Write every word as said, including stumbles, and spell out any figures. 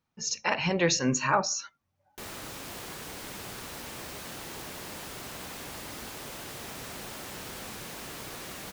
At Henderson's house.